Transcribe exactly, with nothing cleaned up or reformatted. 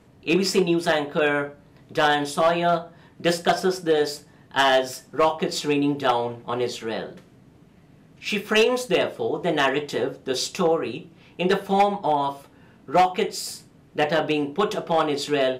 A B C News anchor Diane Sawyer discusses this as rockets raining down on Israel. She frames, therefore, the narrative, the story, in the form of rockets that are being put upon Israel